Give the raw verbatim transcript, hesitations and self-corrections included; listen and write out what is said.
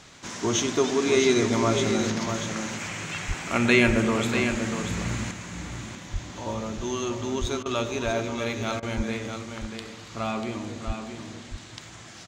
कोशिश तो पूरी है। ये देखें माशाल्लाह माशाल्लाह अंडे ही अंडे दोस्त ही अंडे दोस्त। और दूर दूर से तो लग ही रहा है कि मेरे ख्याल में अंडे ख्याल में अंडे खराब ही होंगे खराब ही होंगे।